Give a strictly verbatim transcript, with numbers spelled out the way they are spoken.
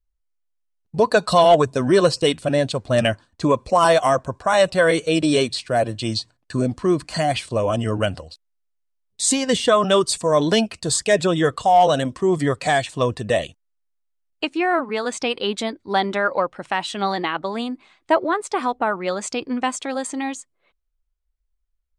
Book a call with the Real Estate Financial Planner to apply our proprietary eighty-eight strategies to improve cash flow on your rentals. See the show notes for a link to schedule your call and improve your cash flow today. If you're a real estate agent, lender, or professional in Abilene that wants to help our real estate investor listeners,